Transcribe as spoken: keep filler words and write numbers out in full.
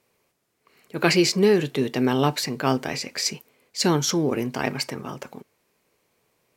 joka siis nöyrtyy tämän lapsen kaltaiseksi, se on suurin taivasten valtakunta.